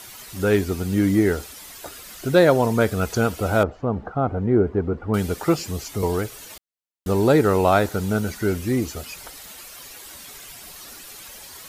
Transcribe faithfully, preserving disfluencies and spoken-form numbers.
days of the new year. Today I want to make an attempt to have some continuity between the Christmas story and the later life and ministry of Jesus.